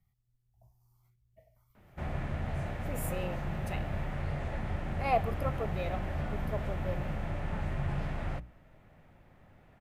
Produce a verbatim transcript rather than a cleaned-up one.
Sì, sì, cioè, eh, purtroppo è vero, purtroppo è vero.